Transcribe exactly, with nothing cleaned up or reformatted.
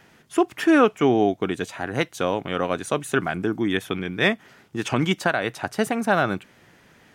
소프트웨어 쪽을 이제 잘 했죠. 여러 가지 서비스를 만들고 이랬었는데 이제 전기차를 아예 자체 생산하는